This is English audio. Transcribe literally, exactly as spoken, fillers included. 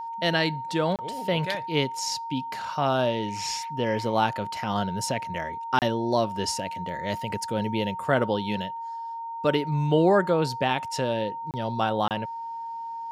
And I don't Ooh, think okay. it's because there's a lack of talent in the secondary. I love this secondary. I think it's going to be an incredible unit. But it more goes back to, you know, my line of